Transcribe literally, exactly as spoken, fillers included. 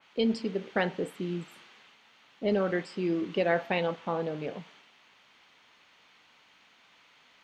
into the parentheses in order to get our final polynomial.